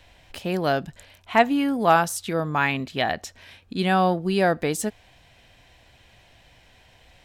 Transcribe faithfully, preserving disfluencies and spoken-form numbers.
Caleb, have you lost your mind yet? You know, we are basically